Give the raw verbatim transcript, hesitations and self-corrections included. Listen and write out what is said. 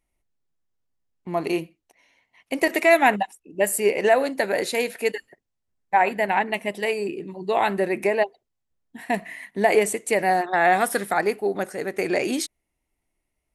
امال ايه؟ انت بتتكلم عن نفسك بس، لو انت بقى شايف كده بعيدا عنك هتلاقي الموضوع عند الرجاله. لا يا ستي، انا هصرف عليك وما تخ- ما تقلقيش.